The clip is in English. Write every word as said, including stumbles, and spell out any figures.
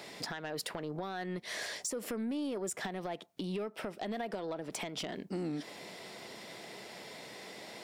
the time I was twenty-one. So for me, it was kind of like, you're, perf- and then I got a lot of attention. Mm.